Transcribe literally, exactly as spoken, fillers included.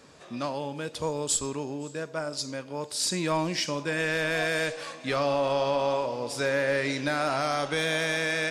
نام تو سرود بزم قدسیان شده یا زینب